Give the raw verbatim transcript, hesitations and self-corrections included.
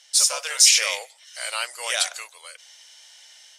Southern State, show, and I'm going yeah. to Google it.